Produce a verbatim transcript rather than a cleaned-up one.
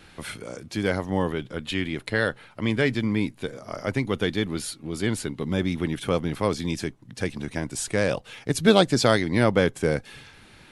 Uh, do they have more of a, a duty of care? I mean, they didn't meet. The, I think what they did was was innocent, but maybe when you have twelve million followers, you need to take into account the scale. It's a bit like this argument, you know, about the